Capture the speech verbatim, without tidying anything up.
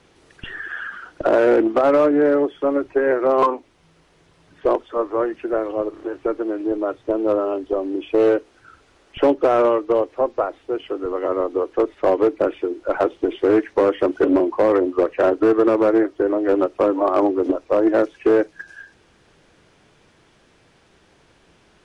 برای استان تهران ساختارهایی که در قالب نهضت ملی مسکن دارن انجام میشه، چون قراردادها بسته شده و قراردادها ثابت هستش و یک بارش هم پیمانکار امضا کرده، بنابراین فعلا قیمت‌های ما همون قیمت‌هایی هست که